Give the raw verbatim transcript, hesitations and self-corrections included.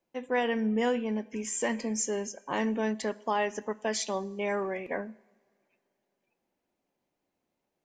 I've read a million of these sentences. I'm going to apply as a professional narrator.